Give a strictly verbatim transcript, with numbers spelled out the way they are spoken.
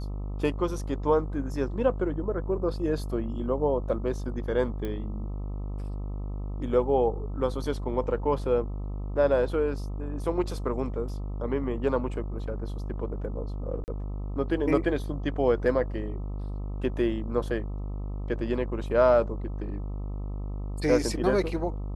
Que hay cosas que tú antes decías, mira, pero yo me recuerdo así esto, y, y luego tal vez es diferente, y, y luego lo asocias con otra cosa. Nada, nada, eso es, eh, son muchas preguntas. A mí me llena mucho de curiosidad esos tipos de temas, la verdad. ¿No tiene, no Sí, tienes un tipo de tema que, que te, no sé, que te llene de curiosidad o que te, te haga sí, si sentir no me eso? equivoco,